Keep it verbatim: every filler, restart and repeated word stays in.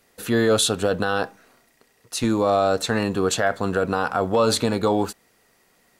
Furiosa Dreadnought to uh, turn it into a Chaplain Dreadnought. I was going to go with